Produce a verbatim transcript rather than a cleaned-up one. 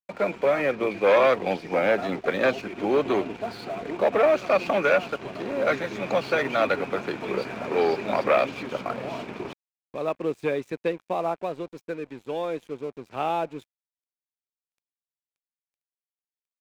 A campanha dos órgãos, né, de imprensa e tudo, e cobrar uma situação dessa, porque a gente não consegue nada com a prefeitura. Um abraço, fica mais. Falar para você aí, você tem que falar com as outras televisões, com as outras rádios,